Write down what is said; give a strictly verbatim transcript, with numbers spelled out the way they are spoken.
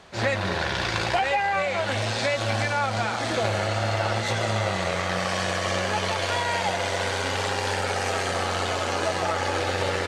Scendi, scendi, scendi che roba!